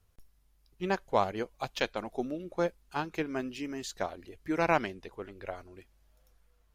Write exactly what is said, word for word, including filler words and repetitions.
In acquario accettano comunque anche il mangime in scaglie, più raramente quello in granuli.